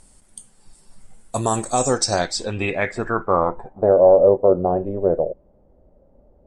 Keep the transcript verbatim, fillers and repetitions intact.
Among other texts in the Exeter Book there are over ninety riddle.